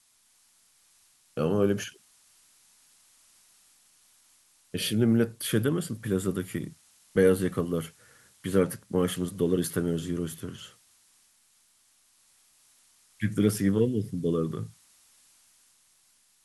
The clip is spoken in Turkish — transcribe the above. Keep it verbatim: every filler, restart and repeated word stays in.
Ama öyle bir şey. E şimdi millet şey demesin, plazadaki beyaz yakalılar. Biz artık maaşımızı dolar istemiyoruz, euro istiyoruz. Türk lirası gibi olmasın dolarda.